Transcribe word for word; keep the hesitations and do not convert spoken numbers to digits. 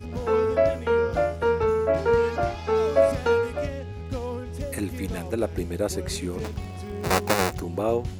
El final de la primera sección, tumbado,